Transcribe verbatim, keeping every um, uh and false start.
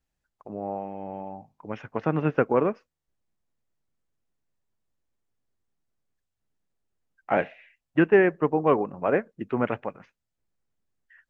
como, como esas cosas, no sé si te acuerdas. A ver, yo te propongo algunos, ¿vale? Y tú me respondes.